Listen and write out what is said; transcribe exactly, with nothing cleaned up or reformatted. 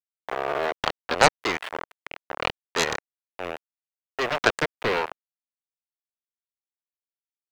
なっていうふうに思って、で、なんかちょっと、